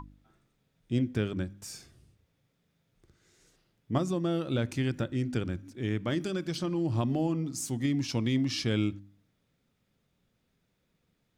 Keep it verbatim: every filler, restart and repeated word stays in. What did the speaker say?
אינטרנט. מה זה אומר להכיר את האינטרנט? באינטרנט יש לנו המון סוגים שונים של